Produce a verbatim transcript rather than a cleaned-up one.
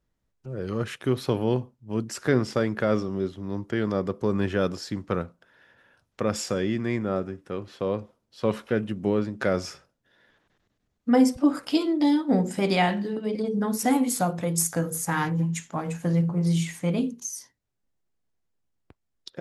É, eu acho que eu só vou, vou descansar em casa mesmo. Não tenho nada planejado assim pra, pra sair nem nada. Então só, só ficar de boas em casa. Mas por que não? O feriado, ele não serve só para descansar, a gente pode fazer coisas diferentes.